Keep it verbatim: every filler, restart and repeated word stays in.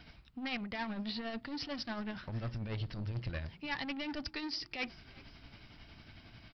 Nee, maar daarom hebben ze kunstles nodig. Om dat een beetje te ontwikkelen. Ja, en ik denk dat kunst... Kijk...